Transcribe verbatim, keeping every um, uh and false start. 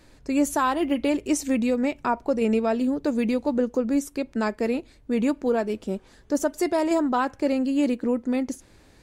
तो ये सारे डिटेल इस वीडियो में आपको देने वाली हूँ, तो वीडियो को बिल्कुल भी स्किप ना करें, वीडियो पूरा देखें। तो सबसे पहले हम बात करेंगे ये रिक्रूटमेंट